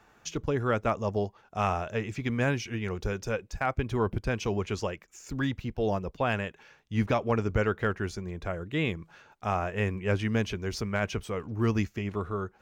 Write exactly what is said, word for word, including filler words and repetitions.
to play her at that level, uh, if you can manage, you know, to, to tap into her potential, which is like three people on the planet, you've got one of the better characters in the entire game. Uh, and as you mentioned, there's some matchups that really favor her.